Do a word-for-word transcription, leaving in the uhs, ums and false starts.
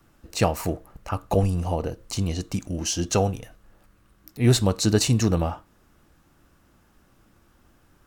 教父他公映后的今年是第五十周年，有什么值得庆祝的吗？